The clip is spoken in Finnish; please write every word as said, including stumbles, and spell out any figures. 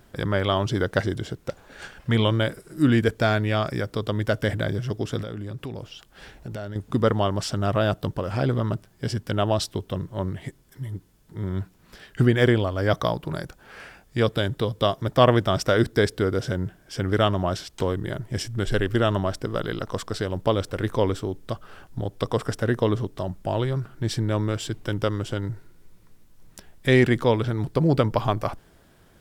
ja meillä on siitä käsitys, että milloin ne ylitetään ja, ja tota, mitä tehdään, jos joku sieltä yli on tulossa. Ja tää, niin kybermaailmassa nämä rajat on paljon häilyvämmät ja sitten nämä vastuut on, on niin, mm, hyvin eri lailla jakautuneita. Joten tuota, me tarvitaan sitä yhteistyötä sen, sen viranomaisesta toimijan ja sitten myös eri viranomaisten välillä, koska siellä on paljon sitä rikollisuutta, mutta koska sitä rikollisuutta on paljon, niin sinne on myös sitten tämmöisen ei-rikollisen, mutta muuten pahan tahtoisen